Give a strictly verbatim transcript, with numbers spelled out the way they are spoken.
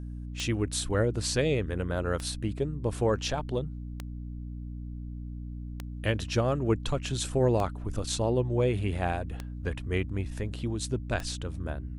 She would swear the same, in a manner of speaking, before chaplain. And John would touch his forelock with a solemn way he had, that made me think he was the best of men.